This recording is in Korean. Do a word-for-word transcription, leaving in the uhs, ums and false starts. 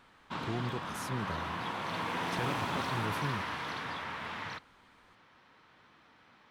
도움도 받습니다. 제가 답답한 것은